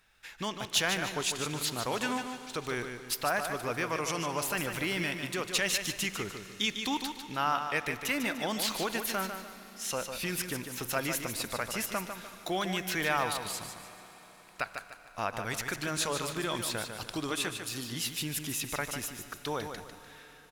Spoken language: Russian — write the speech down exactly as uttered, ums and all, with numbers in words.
Но он отчаянно хочет вернуться на родину, чтобы стать во главе вооруженного восстания. Время идет, часики тикают. И тут на этой теме он сходится с финским социалистом-сепаратистом Конни Цириаускусом. Так, а давайте-ка для начала разберемся, откуда вообще взялись финские сепаратисты, кто это?